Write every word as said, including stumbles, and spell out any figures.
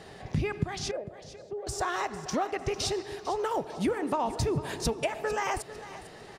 Peer pressure, suicide, drug addiction. Oh no, you're involved too. So every last